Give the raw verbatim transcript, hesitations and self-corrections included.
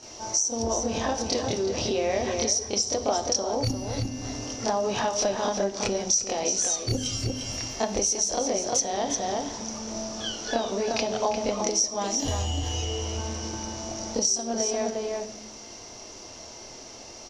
So what we have to do here, this is the bottle. Now we have five hundred grams, guys. And this is a letter. But we can open this one. There's some layer.